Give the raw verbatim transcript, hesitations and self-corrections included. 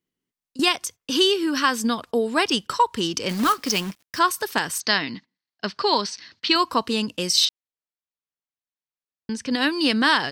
Yet he who has not already copied in marketing cast the first stone. Of course, pure copying is sh- can only emerge